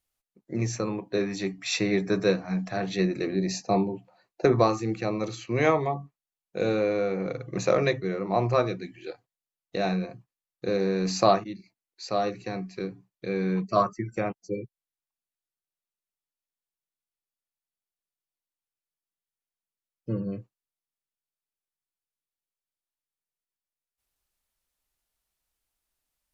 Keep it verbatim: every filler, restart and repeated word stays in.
insanı mutlu edecek bir şehirde de hani tercih edilebilir İstanbul. Tabii bazı imkanları sunuyor ama eee, mesela örnek veriyorum Antalya da güzel. Yani eee, sahil, sahil kenti, eee, tatil kenti. Hı hı.